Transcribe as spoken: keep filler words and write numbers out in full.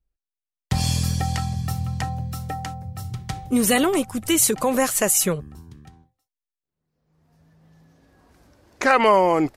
Nous allons écouter ce conversation. Come on,